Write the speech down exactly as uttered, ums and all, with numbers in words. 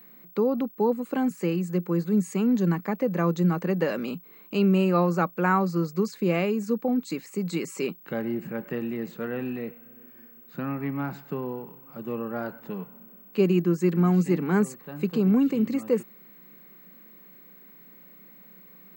todo o povo francês depois do incêndio na Catedral de Notre-Dame. Em meio aos aplausos dos fiéis, o pontífice disse: Cari fratelli e sorelle, sono rimasto addolorato. Queridos irmãos e irmãs, fiquei muito entristecido